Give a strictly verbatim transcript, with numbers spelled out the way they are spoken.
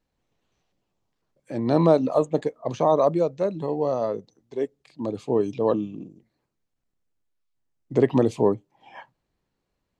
انما اللي قصدك ابو شعر ابيض ده اللي هو دريك ماليفوي، اللي هو ال... دريك ماليفوي.